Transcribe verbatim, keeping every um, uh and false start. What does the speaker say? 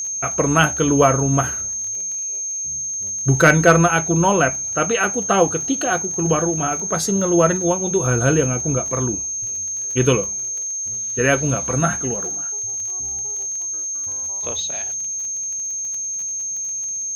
tak pernah keluar rumah. Bukan karena aku nolep, tapi aku tahu ketika aku keluar rumah, aku pasti ngeluarin uang untuk hal-hal yang aku nggak perlu. Gitu loh. Jadi aku nggak pernah keluar rumah. So sad.